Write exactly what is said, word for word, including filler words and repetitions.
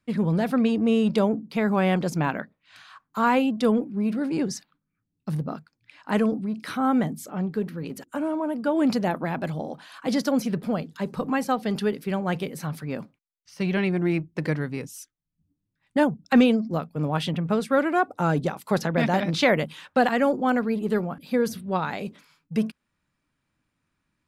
who will never meet me, don't care who I am, doesn't matter. I don't read reviews of the book. I don't read comments on Goodreads. I don't want to go into that rabbit hole. I just don't see the point. I put myself into it. If you don't like it, it's not for you. So you don't even read the good reviews? No. I mean, look, when the Washington Post wrote it up, uh, yeah, of course I read that and shared it. But I don't want to read either one. Here's why. Because